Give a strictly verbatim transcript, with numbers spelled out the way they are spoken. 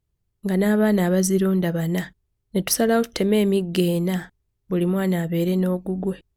nga n'abaana abazirunda bana, ne tusalawo tuteme emiggo ena buli mwana abeere n'ogugwe.